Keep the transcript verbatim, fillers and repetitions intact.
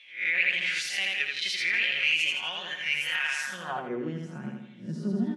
very introspective, just very amazing, all of the things that I saw. Your website. And so